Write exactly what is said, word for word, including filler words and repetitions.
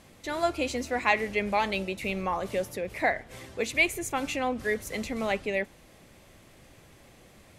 locations for hydrogen bonding between molecules to occur, which makes dysfunctional groups intermolecular.